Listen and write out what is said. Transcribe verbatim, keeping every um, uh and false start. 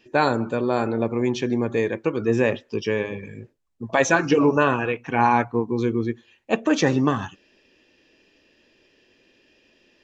tanta là nella provincia di Matera, è proprio deserto, c'è un paesaggio lunare, Craco, cose così. E poi c'è il mare.